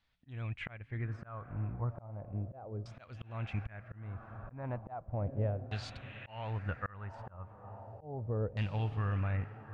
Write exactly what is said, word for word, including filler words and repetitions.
you know, try to figure this out and work on it, and that was that was the launching pad for me. And then at that point, yeah, just all of the early stuff over and over my